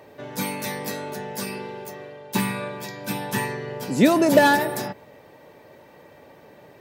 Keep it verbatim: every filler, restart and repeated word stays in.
You'll be back.